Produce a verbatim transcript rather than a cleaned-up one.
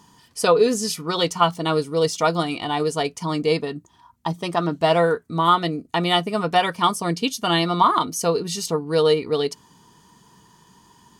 So it was just really tough, and I was really struggling. And I was like telling David, I think I'm a better mom. And I mean, I think I'm a better counselor and teacher than I am a mom. So it was just a really, really tough.